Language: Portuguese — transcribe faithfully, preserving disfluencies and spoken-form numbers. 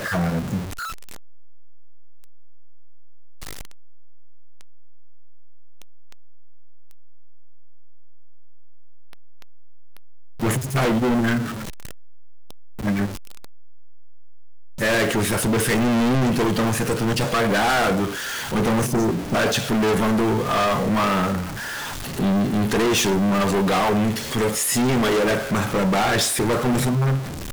Cara. Você saiu, né? É, que você tá sobressaindo muito, ou então você tá totalmente apagado, ou então você tá, tipo, levando a uma, um, um trecho, uma vogal muito pra cima e ela é mais pra baixo, você vai começando a